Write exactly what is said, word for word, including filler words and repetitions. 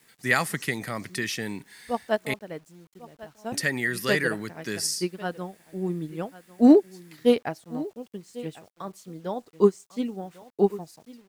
the Alpha King competition. Porte atteinte à la dignité de la personne. Ten years later, with this dégradant ou humiliant, ou crée à son encontre une situation intimidante, hostile ou offensante.